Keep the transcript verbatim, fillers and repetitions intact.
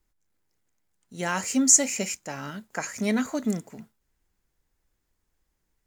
Jáchym se chechtá kachně na chodníku.